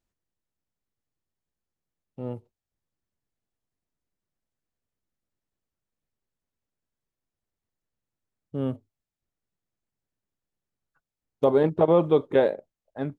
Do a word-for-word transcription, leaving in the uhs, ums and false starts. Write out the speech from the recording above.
مم. مم. طب انت برضو ك... انت